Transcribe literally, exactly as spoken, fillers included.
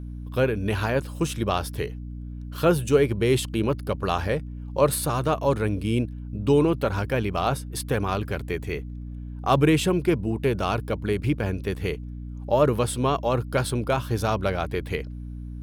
ग़र निहायत खुश लिबास थे। ख़ज़ जो एक बेश कीमत कपड़ा है और सादा और रंगीन दोनों तरह का लिबास इस्तेमाल करते थे। अबरेशम के बूटेदार कपड़े भी पहनते थे और वस्मा और कसम का ख़िज़ाब लगाते थे।